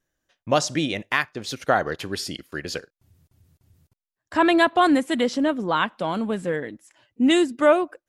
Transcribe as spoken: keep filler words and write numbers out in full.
Must be an active subscriber to receive free dessert. Coming up on this edition of Locked On Wizards, news broke